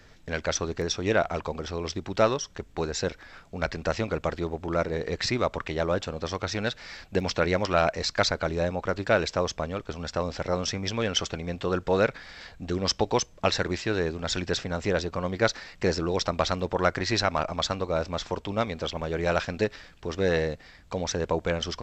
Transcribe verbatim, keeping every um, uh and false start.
En el caso de que desoyera al Congreso de los Diputados, que puede ser una tentación que el Partido Popular eh, exhiba, porque ya lo ha hecho en otras ocasiones, demostraríamos la escasa calidad democrática del Estado español, que es un Estado encerrado en sí mismo y en el sostenimiento del poder de unos pocos al servicio de, de unas élites financieras y económicas que desde luego están pasando por la crisis, ama, amasando cada vez más fortuna, mientras la mayoría de la gente pues ve cómo se depauperan sus